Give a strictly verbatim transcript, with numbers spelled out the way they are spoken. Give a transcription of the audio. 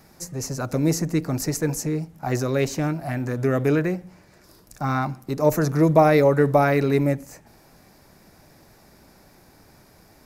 This is atomicity, consistency, isolation, and uh, durability. Um, it offers group by, order by, limit,